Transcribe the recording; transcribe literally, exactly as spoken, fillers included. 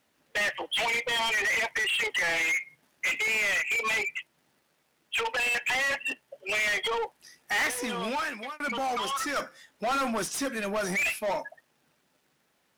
pass some twenty down in the F S U game, and then he makes two bad passes when yo. Actually, one one of the ball was tipped. One of them was tipped, and it wasn't his fault.